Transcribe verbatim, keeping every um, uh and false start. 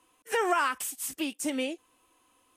The rocks speak to me.